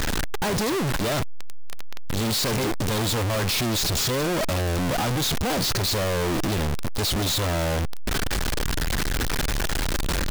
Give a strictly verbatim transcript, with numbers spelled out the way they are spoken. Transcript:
I do, yeah. You said that those are hard shoes to fill, and I was surprised, because, uh, you know, this was, uh,